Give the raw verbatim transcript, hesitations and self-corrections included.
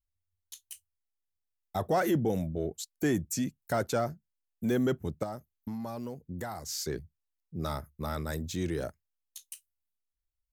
Akwa Ibom bụ steeti kacha na-emepụta mmanụ gaasị na na Naịjirịa.